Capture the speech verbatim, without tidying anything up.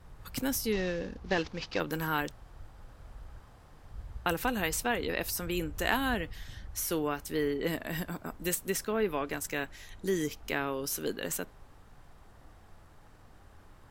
saknas ju väldigt mycket av den här, i alla fall här i Sverige, eftersom vi inte är så att vi, det, det ska ju vara ganska lika och så vidare, så att